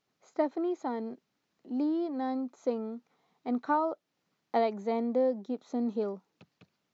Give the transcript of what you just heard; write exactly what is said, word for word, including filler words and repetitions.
Stefanie Sun Li Nanxing and Carl Alexander Gibson Hill